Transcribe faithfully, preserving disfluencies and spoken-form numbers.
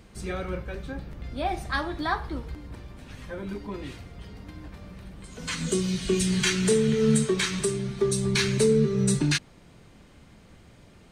See our work culture? Yes, I would love to. Have a look on it.